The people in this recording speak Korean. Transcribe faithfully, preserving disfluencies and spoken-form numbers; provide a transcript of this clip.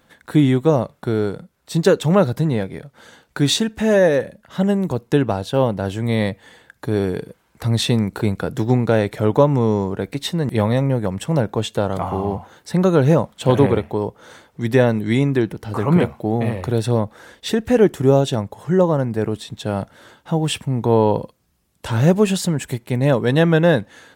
그 이유가 그 진짜 정말 같은 이야기예요. 그 실패하는 것들마저 나중에 그 당신 그러니까 누군가의 결과물에 끼치는 영향력이 엄청날 것이다라고 아. 생각을 해요. 저도 네. 그랬고 위대한 위인들도 다들 그럼요. 그랬고 네. 그래서 실패를 두려워하지 않고 흘러가는 대로 진짜 하고 싶은 거 다 해보셨으면 좋겠긴 해요. 왜냐면은